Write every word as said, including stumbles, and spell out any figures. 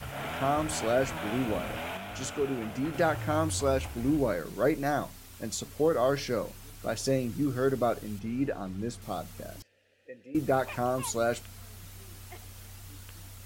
com slash Blue Wire. Just go to Indeed.com slash Blue Wire right now and support our show by saying you heard about Indeed on this podcast. Indeed.com slash